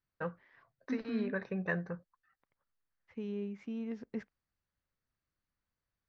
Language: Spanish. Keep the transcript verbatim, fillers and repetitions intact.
¿no? Sí, Ujú. igual que Encanto. Sí, sí, es, es